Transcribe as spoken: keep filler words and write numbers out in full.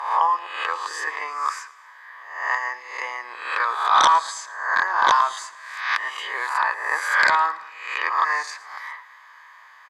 all those settings, and then go to apps, and apps, and here's a discount, click on it,